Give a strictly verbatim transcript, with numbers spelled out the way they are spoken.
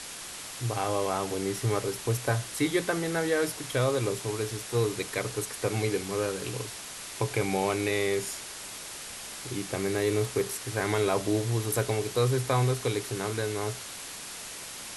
Va, va, va, buenísima respuesta. Sí, yo también había escuchado de los sobres estos de cartas que están muy de moda, de los Pokémones, y también hay unos juguetes que se llaman la Bubus, o sea, como que todas estas ondas coleccionables, ¿no?